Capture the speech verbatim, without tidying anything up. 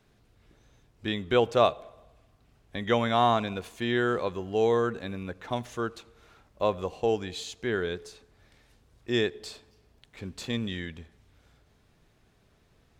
being built up and going on in the fear of the Lord and in the comfort of the Holy Spirit, it continued